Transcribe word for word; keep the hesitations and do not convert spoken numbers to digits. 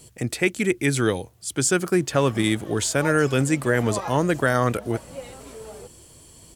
and take you to Israel, specifically Tel Aviv, where Senator Lindsey Graham was on the ground with